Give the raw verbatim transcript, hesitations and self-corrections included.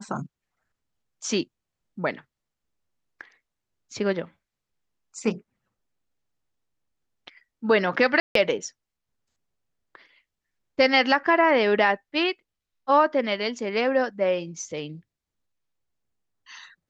razón. Sí, bueno, sigo yo. Sí. Bueno, ¿qué prefieres? ¿Tener la cara de Brad Pitt o tener el cerebro de Einstein?